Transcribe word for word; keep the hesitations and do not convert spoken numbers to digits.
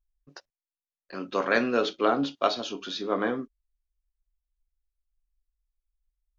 El torrent dels plans passa successivament